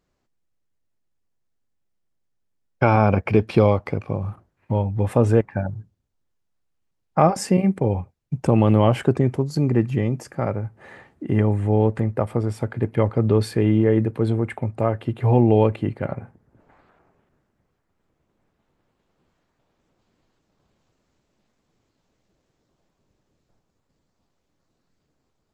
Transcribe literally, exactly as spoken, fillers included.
Cara, crepioca, pô. Bom, vou fazer, cara. Ah, sim, pô. Então, mano, eu acho que eu tenho todos os ingredientes, cara. E eu vou tentar fazer essa crepioca doce aí, aí depois eu vou te contar o que que rolou aqui, cara.